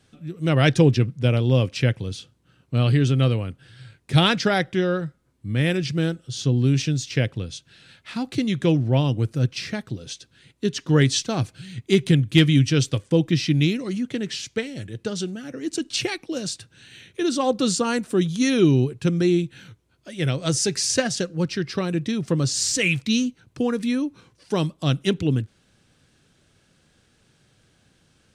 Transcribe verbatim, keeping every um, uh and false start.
Remember, I told you that I love checklists. Well, here's another one. Contractor Management Solutions Checklist. How can you go wrong with a checklist? It's great stuff. It can give you just the focus you need, or you can expand. It doesn't matter. It's a checklist. It is all designed for you to be, you know, a success at what you're trying to do from a safety point of view, from an implementation